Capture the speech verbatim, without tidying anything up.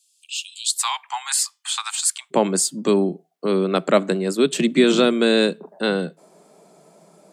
Wiesz co, pomysł, przede wszystkim pomysł był y, naprawdę niezły, czyli bierzemy y,